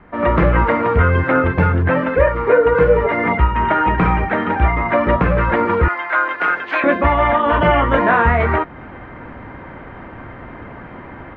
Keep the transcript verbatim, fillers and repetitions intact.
She was born on the night